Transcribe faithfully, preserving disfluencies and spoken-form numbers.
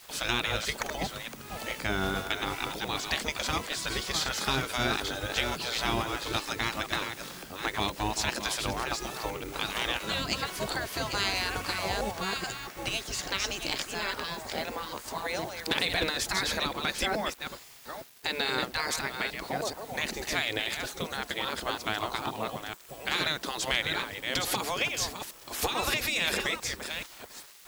Ferrari had ik op. Ik uh, ben nou een nou, technicus ook, dus de liedjes schuiven en de jingeltjes zo. En toen dacht ik eigenlijk, ja, maar ik kan ook wel wat zeggen tussendoor. Dat moet gewoon doen. Nou, ik heb vroeger veel bij uh, lokale uh, dingetjes gedaan, niet echt uh, helemaal for real. Nou, ik ben uh, stage gelopen bij Timor. En uh, daar sta ik mee begonnen. negentien tweeënnegentig, toen heb ik aangemaakt bij lokale Radio Transmedia. De favoriet van het rivierengebied.